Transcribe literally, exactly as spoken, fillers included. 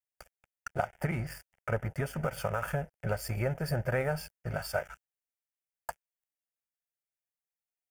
La actriz repitió su personaje en las siguientes entregas de la saga.